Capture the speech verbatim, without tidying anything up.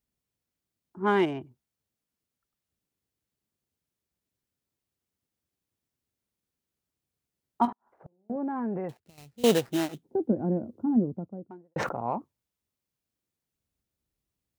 はい。あ、そうなんですか。そうですね。ちょっとあれ、かなりお高い感じですか？